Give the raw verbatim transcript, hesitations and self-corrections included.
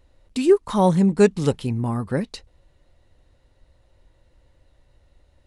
Do you call him good-looking, Margaret?